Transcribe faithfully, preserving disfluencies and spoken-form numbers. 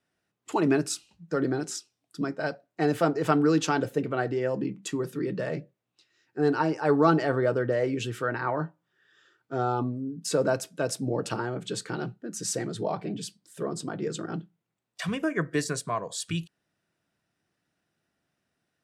twenty minutes, thirty minutes, something like that. And if I'm if I'm really trying to think of an idea, it'll be two or three a day. And then I, I run every other day, usually for an hour. Um, so that's that's more time of just kind of, it's the same as walking, just throwing some ideas around. Tell me about your business model. Speak.